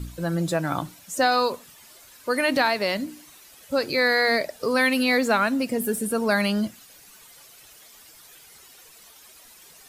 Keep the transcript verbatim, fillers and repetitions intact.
for them in general. So we're going to dive in. Put your learning ears on because this is a learning